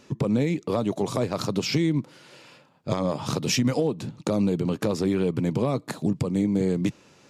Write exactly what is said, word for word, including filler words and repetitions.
פני רדיו קול חי החדשים, החדשים מאוד, כאן במרכז העיר בני ברק, אולפנים